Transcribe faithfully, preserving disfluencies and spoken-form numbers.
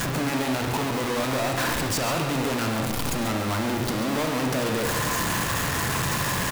ಮೇಲೆ ನಡ್ಕೊಂಡು ಬರುವಾಗ ಜಾರ್ ಬಿದ್ದೆ ನಾನು. ನನ್ನ ಮಂಡಿ ತುಂಬ ನೋಯ್ತಾ ಇದೆ.